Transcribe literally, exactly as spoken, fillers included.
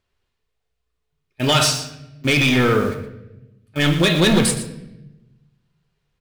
Unless maybe you're, I mean, when, when would